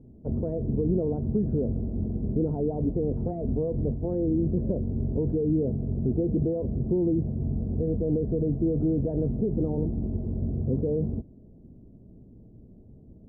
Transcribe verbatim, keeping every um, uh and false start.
A crack, but you know, like a pre-trip. You know how y'all be saying crack, broke, the frayed. Okay, yeah. So check your belts, the pulleys, everything, make sure they feel good, got enough piston on them. Okay.